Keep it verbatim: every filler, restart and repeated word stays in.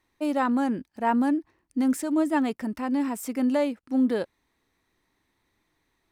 ऐ रामोन रामोन नोंसो मोजाङै खोन्थानो हासिगोनलै बुंदो.